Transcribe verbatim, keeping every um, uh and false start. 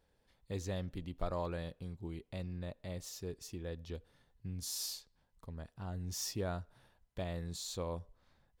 Esempi di parole in cui ns si legge ns, come ansia, penso,